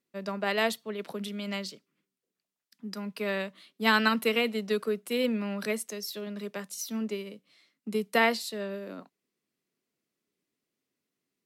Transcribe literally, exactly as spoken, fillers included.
d'emballage pour les produits ménagers. Donc, il euh, y a un intérêt des deux côtés, mais on reste sur une répartition des, des tâches euh,